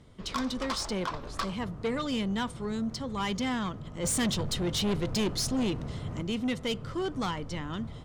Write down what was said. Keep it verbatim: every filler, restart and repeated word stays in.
Return to their stables. They have barely enough room to lie down, essential to achieve a deep sleep. And even if they could lie down,